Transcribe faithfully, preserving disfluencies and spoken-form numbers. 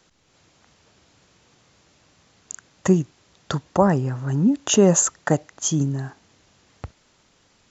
ты тупая вонючая скотина